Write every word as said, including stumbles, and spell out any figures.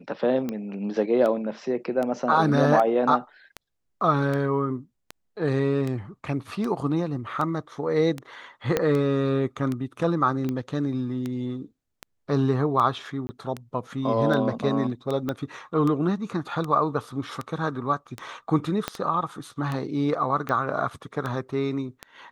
انت فاهم، من المزاجيه او النفسيه كده، مثلا اغنيه انا معينه. آه آه كان في أغنية لمحمد فؤاد. آه كان بيتكلم عن المكان اللي اللي هو عاش فيه واتربى فيه، هنا اه المكان اه اللي اتولدنا فيه. الأغنية دي كانت حلوة قوي بس مش فاكرها دلوقتي. كنت نفسي أعرف اسمها إيه أو أرجع أفتكرها تاني.